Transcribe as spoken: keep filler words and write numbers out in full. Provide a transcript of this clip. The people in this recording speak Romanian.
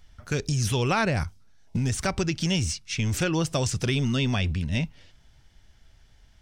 că izolarea ne scapă de chinezi și în felul ăsta o să trăim noi mai bine,